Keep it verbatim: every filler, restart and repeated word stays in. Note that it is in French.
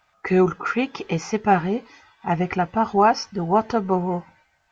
Coal Creek est séparée avec la paroisse de Waterboro.